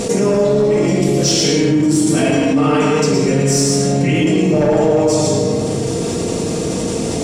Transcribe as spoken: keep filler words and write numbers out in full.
Knowing the shoes and my tickets being bought.